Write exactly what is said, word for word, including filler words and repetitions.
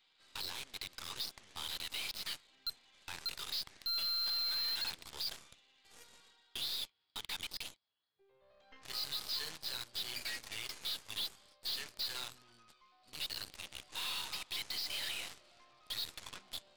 Allein mit dem größten Maler der Welt. Einem der größten. Einem großen. Ich und Kaminski. Es ist seltsam, Sie melden zu müssen. Seltsam, nicht angenehm. Oh, die blinde Serie. Sie sind berühmt.